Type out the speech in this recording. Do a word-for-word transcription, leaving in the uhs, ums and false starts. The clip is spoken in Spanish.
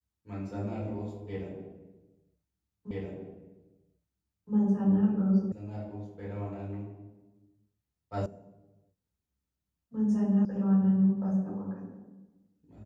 Manzana, arroz, pera, pera, manzana, arroz, manzana, arroz, pera, banano, pasta, manzana, pero banano, pasta, aguacate.